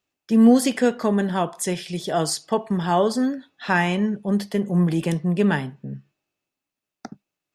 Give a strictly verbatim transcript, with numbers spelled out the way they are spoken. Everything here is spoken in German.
Die Musiker kommen hauptsächlich aus Poppenhausen, Hain und den umliegenden Gemeinden.